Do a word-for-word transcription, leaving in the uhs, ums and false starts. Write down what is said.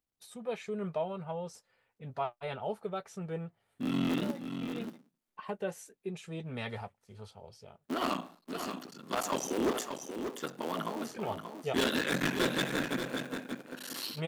super schönen Bauernhaus in Bayern aufgewachsen bin, hat das in Schweden mehr gehabt, dieses Haus, ja. Ja, das macht das Sinn. War es auch rot? Auch rot, das Bauernhaus? Das Bauernhaus? Ja. ja. Mir